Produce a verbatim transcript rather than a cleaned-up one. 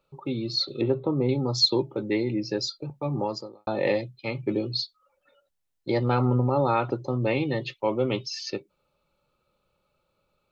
Isso. Eu já tomei uma sopa deles, é super famosa lá, é Campbell's. E é na, numa lata também, né? Tipo, obviamente, se você